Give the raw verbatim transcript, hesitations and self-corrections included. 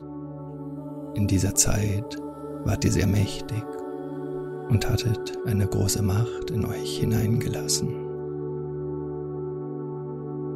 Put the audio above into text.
In dieser Zeit wart ihr sehr mächtig und hattet eine große Macht in euch hineingelassen.